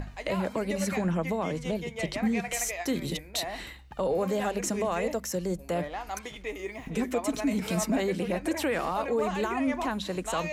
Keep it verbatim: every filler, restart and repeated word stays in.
Organisationen har varit väldigt teknikstyrt. Och vi har liksom varit också lite på teknikens möjligheter, tror jag. Och ibland kanske liksom